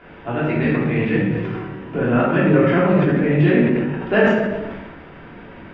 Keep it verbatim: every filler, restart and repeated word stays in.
I don't think they're from P N G, but uh, maybe they'll travel through P N G. That's